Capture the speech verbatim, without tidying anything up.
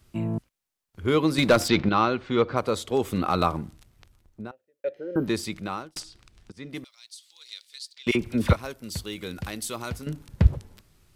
Hören Sie das Signal für Katastrophenalarm. Nach dem Ertönen des Signals sind die bereits vorher festgelegten Verhaltensregeln einzuhalten